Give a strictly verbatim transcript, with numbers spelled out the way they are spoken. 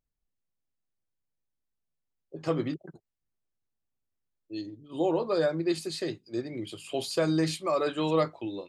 E, tabii bir e, zor o da yani bir de işte şey dediğim gibi işte sosyalleşme aracı olarak kullanılıyor.